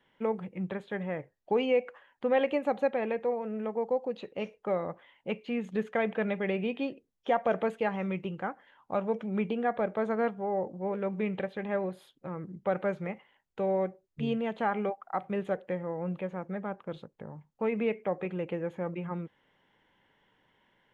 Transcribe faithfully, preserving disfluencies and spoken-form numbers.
लोग इंटरेस्टेड है, कोई एक तुम्हें, लेकिन सबसे पहले तो उन लोगों को कुछ एक अ, एक चीज डिस्क्राइब करनी पड़ेगी कि क्या पर्पस क्या है मीटिंग का। और वो मीटिंग का पर्पस अगर वो वो लोग भी इंटरेस्टेड है उस पर्पस में, तो हम्म। तीन या चार लोग आप मिल सकते हो, उनके साथ में बात कर सकते हो, कोई भी एक टॉपिक लेके, जैसे अभी हम